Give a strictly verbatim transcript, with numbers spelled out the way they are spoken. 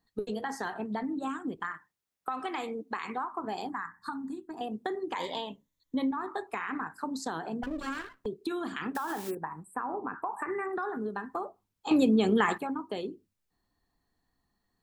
vì người ta sợ em đánh giá người ta. Còn cái này bạn đó có vẻ là thân thiết với em, tin cậy em, nên nói tất cả mà không sợ em đánh giá, thì chưa hẳn đó là người bạn xấu, mà có khả năng đó là người bạn tốt. Em nhìn nhận lại cho nó kỹ.